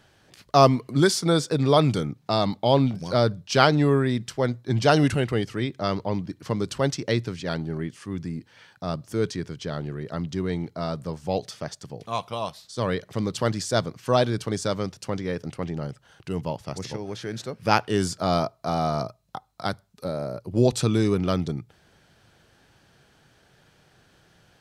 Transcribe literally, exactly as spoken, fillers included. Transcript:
Um, listeners in London, um, on uh, January twenty in January twenty twenty-three, um, on the, from the twenty-eighth of January through the uh, thirtieth of January, I'm doing uh, the Vault Festival. Oh, class! Sorry, from the twenty-seventh, Friday the twenty-seventh, twenty-eighth, and twenty-ninth, doing Vault Festival. What's your What's your Insta? That is uh, uh, at uh, Waterloo in London.